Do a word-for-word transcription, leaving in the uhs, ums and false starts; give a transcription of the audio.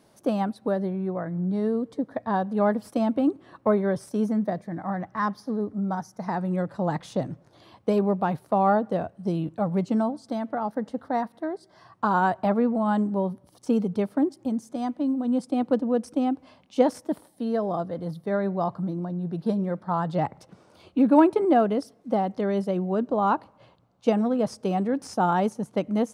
stamps, whether you are new to uh, the art of stamping or you're a seasoned veteran, are an absolute must to have in your collection. They were by far the, the original stamper offered to crafters. Uh, everyone will see the difference in stamping when you stamp with a wood stamp. Just the feel of it is very welcoming when you begin your project. You're going to notice that there is a wood block, generally a standard size, the thickness